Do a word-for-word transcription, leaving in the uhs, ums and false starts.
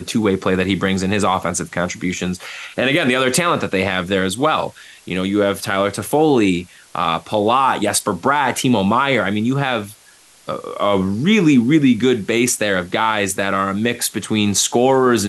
two-way play that he brings in, his offensive contributions. And again, the other talent that they have there as well. You know, you have Tyler Toffoli, uh, Palat, Jesper Bratt, Timo Meier. I mean, you have a, a really, really good base there of guys that are a mix between scorers